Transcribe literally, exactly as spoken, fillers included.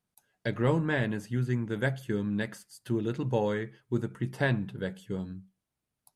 A grown man is using the vacuum next to a little boy with a pretend vacuum.